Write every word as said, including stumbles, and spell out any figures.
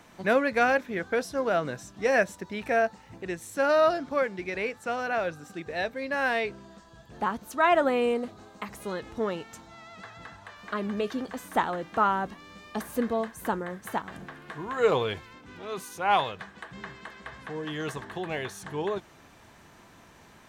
No regard for your personal wellness. Yes, Topeka, it is so important to get eight solid hours of sleep every night. That's right, Elaine. Excellent point. I'm making a salad, Bob. A simple summer salad. Really? A salad? Four years of culinary school?